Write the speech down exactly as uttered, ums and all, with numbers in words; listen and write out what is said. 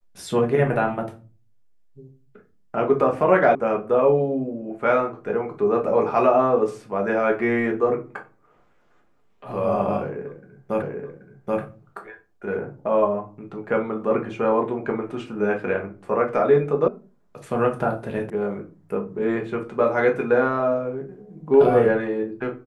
بس هو جامد عامة. انا كنت هتفرج على هبدأه، وفعلا كنت تقريبا كنت بدأت اول حلقة، بس بعدها جه دارك. ف اه، دارك. دارك. اه انت مكمل دارك شوية برضه، مكملتوش للآخر يعني، اتفرجت عليه انت دارك؟ اتفرجت على التلاتة. جامد. طب ايه شفت بقى الحاجات اللي هي جو اي، يعني؟